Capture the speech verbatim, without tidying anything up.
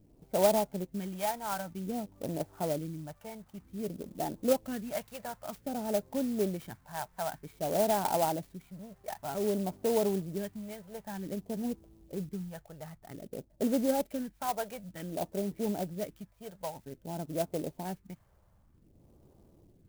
الشوارع كانت مليانة عربيات والناس حوالين المكان كتير جدا. الواقعة دي أكيد هتأثر على كل اللي شافها سواء في الشوارع أو على السوشيال ميديا، وأول ما الصور والفيديوهات نزلت على الإنترنت الدنيا كلها اتقلبت. الفيديوهات كانت صعبة جدا، القطرين فيهم أجزاء كتير باظت وعربيات الإسعاف